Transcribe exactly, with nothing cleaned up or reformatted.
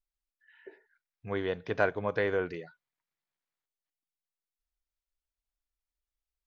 Muy bien, ¿qué tal? ¿Cómo te ha ido el día?